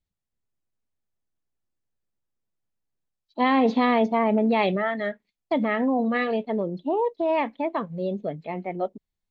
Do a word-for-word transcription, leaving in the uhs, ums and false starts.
ใช่ใช่ใช่มันใหญ่มากนะแต่น้างงมากเลยถนนแคบแคบแค่สองเลนสวนกันแต่รถ